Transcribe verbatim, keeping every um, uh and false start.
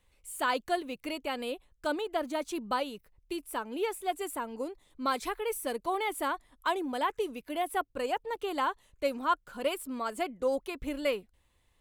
Cycle विक्रेत्याने कमी दर्जाची बाईक ती चांगली असल्याचे सांगून माझ्याकडे सरकवण्याचा आणि मला ती विकण्याचा प्रयत्न केला तेव्हा खरेच माझे डोके फिरले.